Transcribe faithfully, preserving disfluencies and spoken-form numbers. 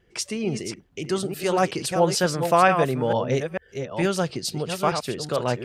sixteens, it, it doesn't feel like it's one seventy-five anymore. It, it feels like it's much faster. It's got like